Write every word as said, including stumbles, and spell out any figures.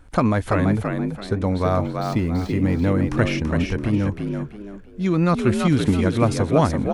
Come, my friend, Come, my friend said Danglars, seeing that he made no impression on Peppino. You will not refuse me a glass of wine.